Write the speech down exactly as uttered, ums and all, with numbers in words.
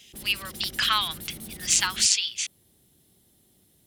We were becalmed in the South Seas.